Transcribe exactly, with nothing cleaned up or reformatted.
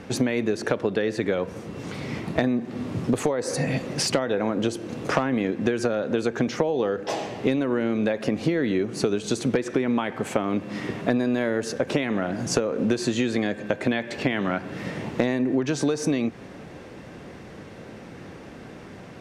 Just made this a couple of days ago. And before I started, I want to just prime you. There's a, there's a controller in the room that can hear you. So there's just basically a microphone. And then there's a camera. So this is using a, a Kinect camera. And we're just listening.